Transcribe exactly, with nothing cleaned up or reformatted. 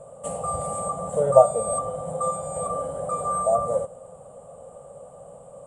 कोई बात नहीं।